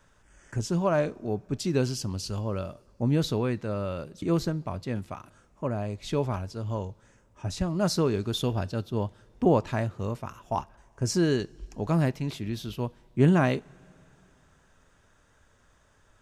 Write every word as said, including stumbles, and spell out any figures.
可是后来我不记得是什么时候了，我们有所谓的优生保健法，后来修法了之后，好像那时候有一个说法叫做堕胎合法化。可是我刚才听许律师说，原来